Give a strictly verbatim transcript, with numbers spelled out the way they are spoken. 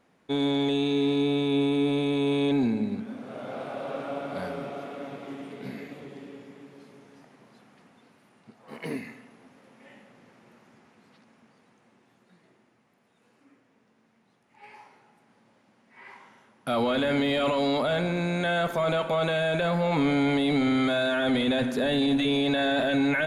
أولم يروا أنا خلقنا لهم مما عملت أيدينا أنعاما